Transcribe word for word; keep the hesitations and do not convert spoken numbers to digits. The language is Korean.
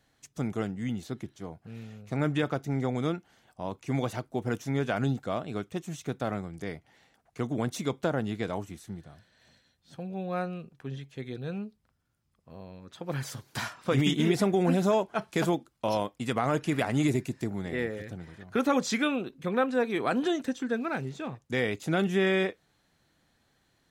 싶은 그런 유인이 있었겠죠. 음. 경남지약 같은 경우는 어, 규모가 작고 별로 중요하지 않으니까 이걸 퇴출시켰다는 건데 결국 원칙이 없다라는 얘기가 나올 수 있습니다. 성공한 본식회계는 어, 처벌할 수 없다. 이미 이미 성공을 해서 계속 어, 이제 망할 기업이 아니게 됐기 때문에 예. 그렇다는 거죠. 그렇다고 지금 경남지약이 완전히 퇴출된 건 아니죠? 네, 지난주에